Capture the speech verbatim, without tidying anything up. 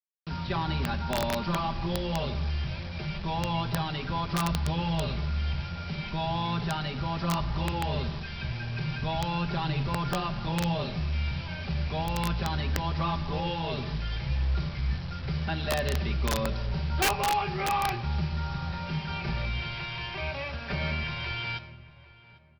Johnny had ball, drop goal. Go Johnny, go drop goal. Go Johnny, go drop goal. Go Johnny, go drop goal. Go Johnny, go drop goal. And let it be good. Come on, run!